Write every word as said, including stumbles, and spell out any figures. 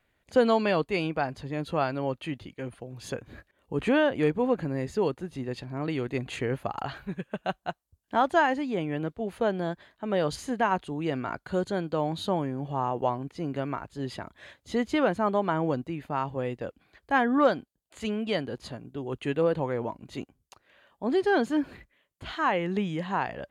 真的都没有电影版呈现出来那么具体跟丰盛。我觉得有一部分可能也是我自己的想象力有点缺乏啦。然后再来是演员的部分呢，他们有四大主演嘛，柯震东、宋芸樺、王净跟马志祥，其实基本上都蛮稳定发挥的。但论惊艳的程度，我绝对会投给王净。王净真的是太厉害了，